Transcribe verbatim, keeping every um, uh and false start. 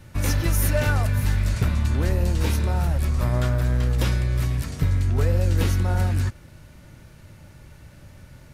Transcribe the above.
Ask yourself, where is my mind? Where is my mind?